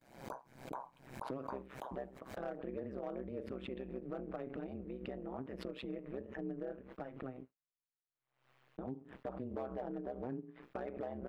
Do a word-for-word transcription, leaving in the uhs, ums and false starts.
So if that uh, trigger is already associated with one pipeline, we cannot associate with another pipeline. Now talking about the another one, pipeline